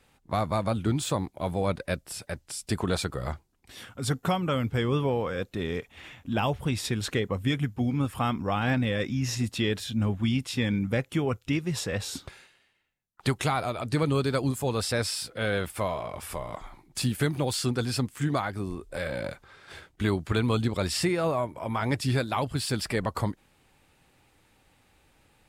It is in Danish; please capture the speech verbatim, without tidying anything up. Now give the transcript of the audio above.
var, var, var lønsom, og hvor at, at, at det kunne lade sig gøre. Og så kom der jo en periode, hvor at øh, lavprisselskaber virkelig boomede frem. Ryanair, EasyJet, Norwegian. Hvad gjorde det ved S A S? Det er jo klart, og det var noget af det, der udfordrede S A S øh, for, for ti til femten år siden, da ligesom flymarkedet øh, blev på den måde liberaliseret, og, og mange af de her lavprisselskaber kom